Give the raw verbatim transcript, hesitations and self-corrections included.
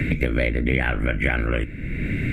Activated the Alpha Channel.